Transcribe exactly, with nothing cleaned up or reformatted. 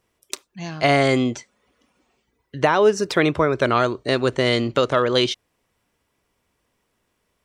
Yeah. And that was a turning point within our within both our relationship